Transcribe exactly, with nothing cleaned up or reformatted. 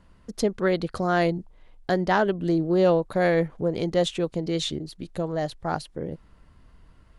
The temporary decline undoubtedly will occur when industrial conditions become less prosperous.